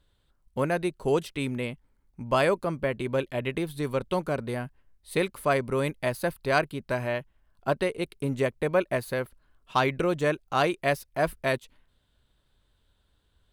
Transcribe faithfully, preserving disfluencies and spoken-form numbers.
ਉਨ੍ਹਾਂ ਦੀ ਖੋਜ ਟੀਮ ਨੇ ਬਾਇਓਕੰਪੈਟੀਬਲ ਐਡਿਟਿਵਜ਼ ਦੀ ਵਰਤੋਂ ਕਰਦਿਆਂ ਸਿਲਕ ਫਾਈਬ੍ਰੋਇਨ ਐੱਸਐੱਫ ਤਿਆਰ ਕੀਤਾ ਹੈ ਅਤੇ ਇੱਕ ਇੰਜੈਕਟੇਬਲ ਐੱਸਐੱਫ ਹਾਈਡਰੋਜੈਲ ਆਈਐੱਸਐੱਫਐਚ